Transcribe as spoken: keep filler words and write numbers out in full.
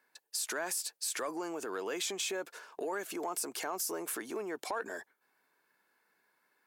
Stressed, struggling with a relationship, or if you want some counseling for you and your partner.